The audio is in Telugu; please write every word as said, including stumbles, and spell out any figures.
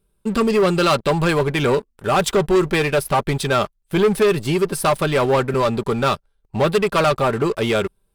పంతొమ్మిది వందల తొంభై ఒకటిలో రాజ్ కపూర్ పేరిట స్థాపించిన ఫిల్మ్ఫేర్ జీవిత సాఫల్య అవార్డును అందుకున్న మొదటి కళాకారుడు అయ్యారు.